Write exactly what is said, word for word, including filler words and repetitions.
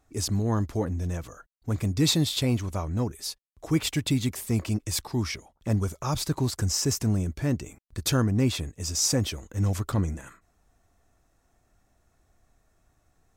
is more important than ever. When conditions change without notice, quick strategic thinking is crucial. And with obstacles consistently impending, determination is essential in overcoming them.